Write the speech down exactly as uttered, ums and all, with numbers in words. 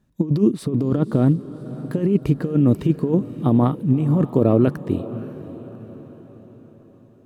ᱩᱫᱩᱜ ᱥᱚᱫᱚᱨ ᱟᱠᱟᱱ ᱠᱟᱹᱨᱤ ᱴᱷᱤᱠᱟᱹ ᱱᱚᱛᱷᱤ ᱠᱚ ᱟᱢᱟᱜ ᱱᱮᱦᱚᱨ ᱠᱚᱨᱟᱣ ᱞᱟᱹᱠᱛᱤ ᱾